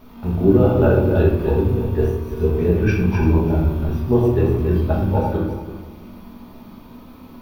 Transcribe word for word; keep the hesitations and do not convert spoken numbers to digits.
Angola bleibt als Zentrum des sowjetischen Kolonialismus westlich Afrikas.